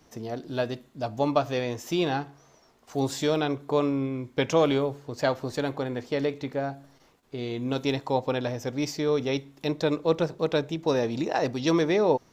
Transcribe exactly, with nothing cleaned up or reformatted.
Señal, la de, las bombas de benzina funcionan con petróleo, o sea, funcionan con energía eléctrica, eh, no tienes cómo ponerlas en servicio y ahí entran otro, otro tipo de habilidades. Pues yo me veo